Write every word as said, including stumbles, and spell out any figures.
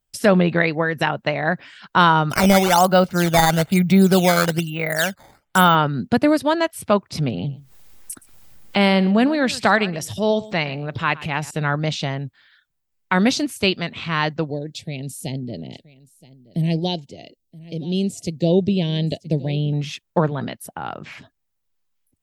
so many great words out there. Um, I know we all go through them if you do the word of the year. Um, but there was one that spoke to me. And when we were starting this whole thing, the podcast and our mission, our mission statement had the word transcend in it. And I loved it. It means to go beyond the range or limits of.